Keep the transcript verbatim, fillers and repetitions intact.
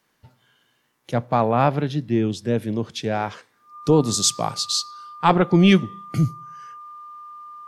que a palavra de Deus deve nortear todos os passos. Abra comigo